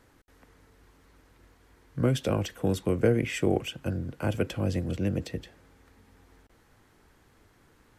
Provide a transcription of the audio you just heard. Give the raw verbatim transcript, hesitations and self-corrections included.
Most articles were very short and advertising was limited.